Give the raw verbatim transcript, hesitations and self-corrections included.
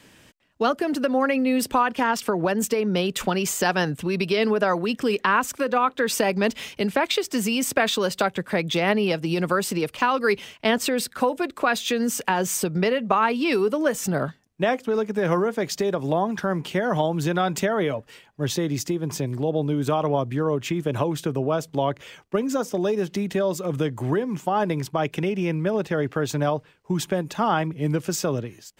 Welcome to the Morning News Podcast for Wednesday, May twenty-seventh. We begin with our weekly Ask the Doctor segment. Infectious disease specialist Doctor Craig Janney of the University of Calgary answers COVID questions as submitted by you, the listener. Next, we look at the horrific state of long-term care homes in Ontario. Mercedes Stevenson, Global News Ottawa Bureau Chief and host of the West Block, brings us the latest details of the grim findings by Canadian military personnel who spent time in the facilities.